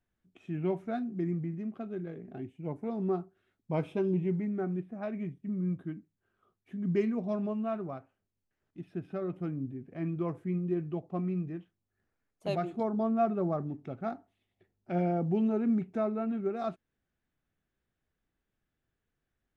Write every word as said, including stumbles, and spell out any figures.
Şizofren benim bildiğim kadarıyla, yani şizofren olma başlangıcı bilmem nesi herkes için mümkün. Çünkü belli hormonlar var. İşte serotonindir, endorfindir, dopamindir. Tabii Başka ki. hormonlar da var mutlaka. Ee, bunların miktarlarına göre